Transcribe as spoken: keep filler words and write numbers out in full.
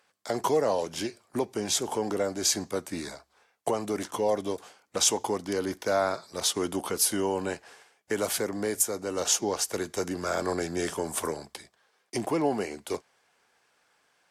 Ancora oggi lo penso con grande simpatia, quando ricordo la sua cordialità, la sua educazione e la fermezza della sua stretta di mano nei miei confronti. In quel momento